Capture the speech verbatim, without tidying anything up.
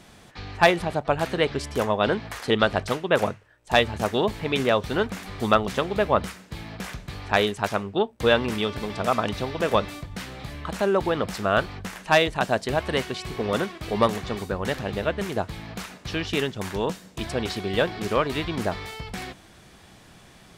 사천십사십팔 하트레이크시티 영화관은 칠만 사천구백 원, 사천십사십구 패밀리하우스는 구만 구천구백 원, 사천십사십구 고양이 미용 자동차가 만 이천구백 원, 카탈로그엔 없지만 사천십사사칠 하트레이크시티 공원은 오만 구천구백 원에 발매가 됩니다. 출시일은 전부 이천이십일 년 일월 일일입니다.